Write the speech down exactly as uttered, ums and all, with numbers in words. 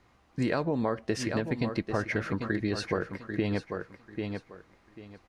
The album marked a significant departure from previous work, being a